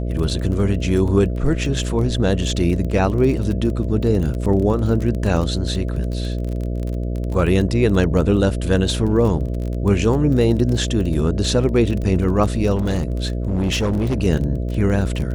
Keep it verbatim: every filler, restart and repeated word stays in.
It was a converted Jew who had purchased for His Majesty the gallery of the Duke of Modena for one hundred thousand sequins. Guarienti and my brother left Venice for Rome, where Jean remained in the studio of the celebrated painter Raphael Mengs, whom we shall meet again hereafter.